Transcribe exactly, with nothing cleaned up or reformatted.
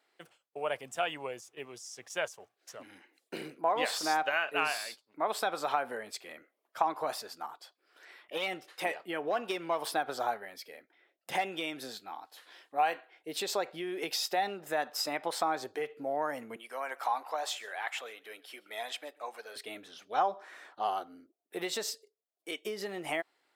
but what I can tell you was it was successful. So Marvel yes, Snap that, is I, Marvel Snap is a high variance game. Conquest is not, and ten, yeah. you know, one game Marvel Snap is a high variance game. Ten games is not, right? It's just like you extend that sample size a bit more, and when you go into Conquest, you're actually doing cube management over those games as well. Um, it is just, it is an inherent